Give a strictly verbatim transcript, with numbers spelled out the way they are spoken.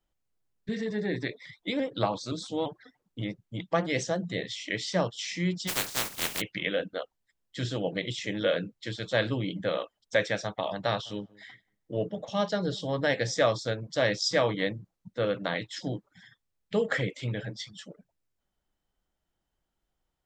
对对对对对，因为老实说，你你半夜三点学校区基本上给别人的，就是我们一群人就是在露营的，再加上保安大叔，我不夸张的说，那个笑声在校园的哪一处都可以听得很清楚。